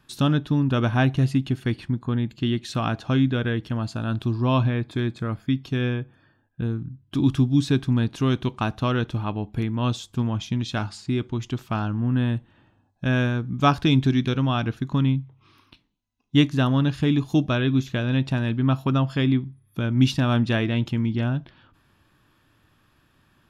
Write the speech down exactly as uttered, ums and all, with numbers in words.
دوستانتون و به هر کسی که فکر میکنید که یک ساعتهایی داره که مثلا تو راه، تو ترافیک، تو اتوبوس، تو مترو، تو قطار، تو هواپیماست، تو ماشین شخصی، پشت فرمونه، وقت اینطوری داره معرفی کنین. یک زمان خیلی خوب برای گوش کردن چنل بی، من خودم خیلی میشنوم جدیدن که میگن